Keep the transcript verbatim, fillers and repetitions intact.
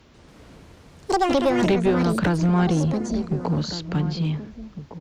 Ребенок Розмари, Господи.